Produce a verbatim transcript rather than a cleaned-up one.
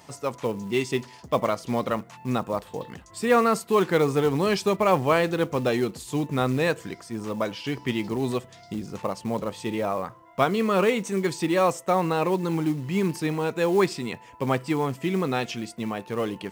в топ десять по просмотрам на платформе. Сериал настолько разрывной, что провайдеры подают в суд на Netflix из-за больших перегрузов и из-за просмотров сериала. Помимо рейтингов, сериал стал народным любимцем этой осени. По мотивам фильма начали снимать ролики